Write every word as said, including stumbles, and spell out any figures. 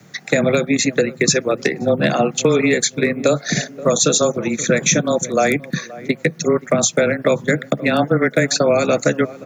Camera भी इसी तरीके से बात है। इन्होंने also he explain the process of refraction of light, ठीक है, थ्रू ट्रांसपेरेंट ऑब्जेक्ट। अब यहाँ पे बेटा एक सवाल आता है जो